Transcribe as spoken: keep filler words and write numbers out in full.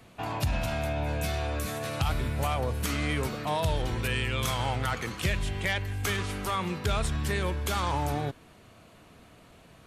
I can plow a field all day long. I can catch catfish from dusk till dawn.